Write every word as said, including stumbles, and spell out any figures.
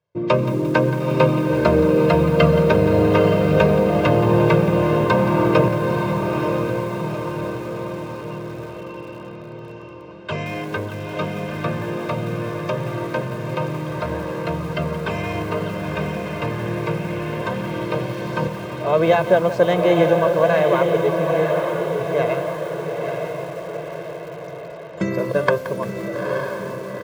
अभी यहाँ पे हम लोग चलेंगे, ये जो मकबरा है वहाँ पे देखेंगे क्या है। चलते हैं दोस्तों।